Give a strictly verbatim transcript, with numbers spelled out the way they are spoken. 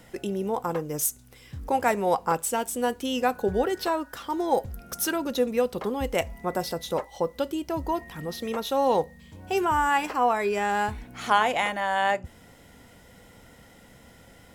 意味もあるんです。今回も熱々なティーがこぼれちゃうかも。くつろぐ準備を整えて、私たちとホットティートークを楽しみましょう。Hey Mai, how are ya? Hi Anna.